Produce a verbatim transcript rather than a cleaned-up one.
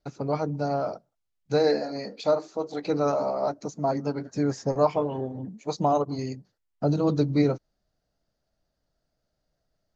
فالواحد ده ده يعني مش عارف، فترة كده قعدت أسمع أجنبي كتير الصراحة، ومش بسمع عربي. عندنا مدة كبيرة.